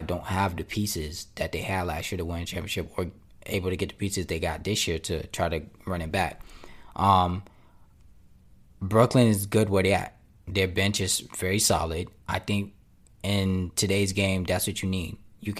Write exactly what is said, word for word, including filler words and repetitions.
don't have the pieces that they had last year to win a championship, or able to get the pieces they got this year to try to run it back. Um, Brooklyn is good where they at. Their bench is very solid. I think in today's game, that's what you need. You